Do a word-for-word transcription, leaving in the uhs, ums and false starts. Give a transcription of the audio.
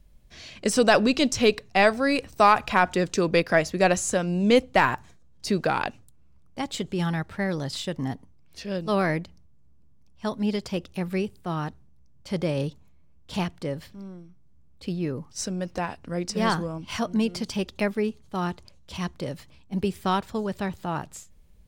is so that we can take every thought captive to obey Christ. We got to submit that to God. That should be on our prayer list, shouldn't it? Should. Lord, help me to take every thought today captive mm. to you. Submit that right to yeah. his will. Help mm-hmm. me to take every thought captive and be thoughtful with our thoughts.